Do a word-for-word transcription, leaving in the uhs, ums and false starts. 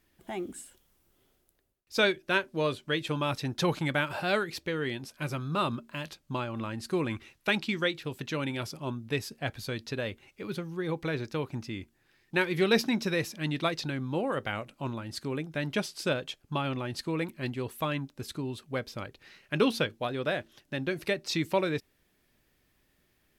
Thanks. So that was Rachel Martin talking about her experience as a mum at My Online Schooling. Thank you, Rachel, for joining us on this episode today. It was a real pleasure talking to you. Now, if you're listening to this and you'd like to know more about online schooling, then just search My Online Schooling and you'll find the school's website. And also, while you're there, then don't forget to follow this